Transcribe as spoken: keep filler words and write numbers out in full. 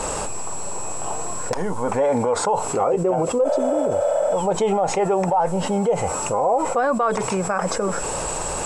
É engrossou? Não, deu muito leitinho. Eu botei de manhã cedo um balde de enchim desse. Ó. Põe o balde aqui, Varra, deixa eu...